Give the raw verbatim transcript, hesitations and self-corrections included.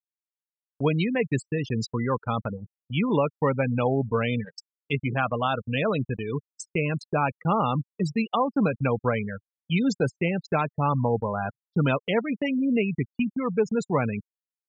When you make decisions for your company, you look for the no-brainers. If you have a lot of mailing to do, Stamps dot com is the ultimate no-brainer. Use the Stamps dot com mobile app to mail everything you need to keep your business running.